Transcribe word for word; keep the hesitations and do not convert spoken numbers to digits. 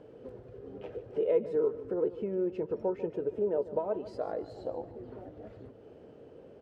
The eggs are fairly huge in proportion to the female's body size, so